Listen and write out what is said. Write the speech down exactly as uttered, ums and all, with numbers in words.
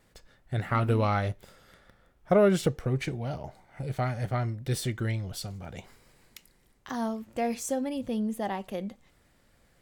and how do I, how do I just approach it well if I if I'm disagreeing with somebody? Oh, there's so many things that I could